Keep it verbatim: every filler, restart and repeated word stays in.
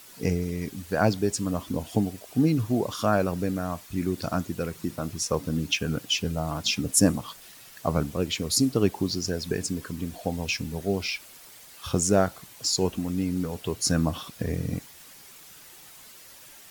ואז בעצם אנחנו, החומר קורקומין הוא אחראי על הרבה מהפעילות האנטי-דלקתית, האנטי-סרטנית של, של, של הצמח. אבל ברגע שעושים את הריכוז הזה, אז בעצם מקבלים חומר שהוא מראש חזק, עשרות מונים מאותו צמח